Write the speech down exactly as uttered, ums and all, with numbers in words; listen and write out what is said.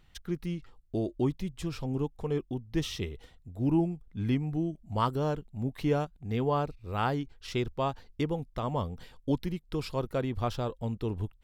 সংস্কৃতি ও ঐতিহ্য সংরক্ষণের উদ্দেশ্যে গুরুং, লিম্বু, মাগার, মুখিয়া, নেওয়ার, রাই, শেরপা এবং তামাং অতিরিক্ত সরকারী ভাষার অন্তর্ভুক্ত।